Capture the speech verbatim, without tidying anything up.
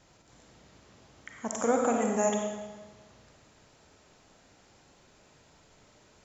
открой календарь